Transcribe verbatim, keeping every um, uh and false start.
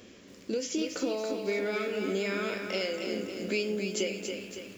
Lucy Koh, Vikram Nair and Green Zeng